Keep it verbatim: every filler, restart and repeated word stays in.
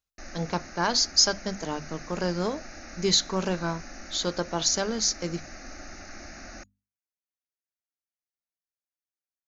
En cap cas s'admetrà que el corredor discórrega sota parcel·les edificades.